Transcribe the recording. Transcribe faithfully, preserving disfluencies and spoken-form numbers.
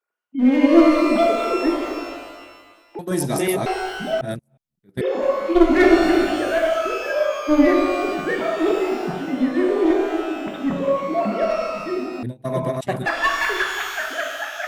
Com dois gatos. Tá? Eu não tava pra